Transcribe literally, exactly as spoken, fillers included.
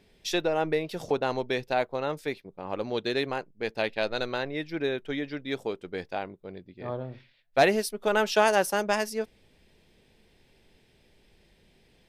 میشه دارم به این که خودم رو بهتر کنم فکر میکنم. حالا مدل من بهتر کردن من یه جوره، تو یه جور دیگه خودتو بهتر میکنی دیگه. آره. ولی حس میکنم شاید اصلا بعضیا